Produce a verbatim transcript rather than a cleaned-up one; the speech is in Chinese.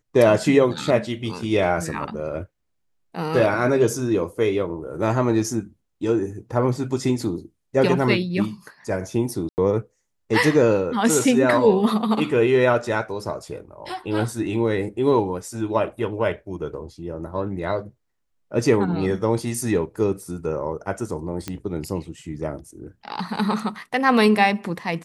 对啊，去用 哦，ChatGPT 啊什么对啊，的，对啊，啊呃，那个是有费用的，那他们就是有，他们是不清楚，要跟他们有费用，理讲清楚说，哎，这个好这个是辛苦要一哦。个月要加多少钱哦？因为是因为因为我们是外用外部的东西哦，然后你要，而且你的嗯东西是有个资的哦，啊，这种东西不能送出去这样子。啊，但他们应该不太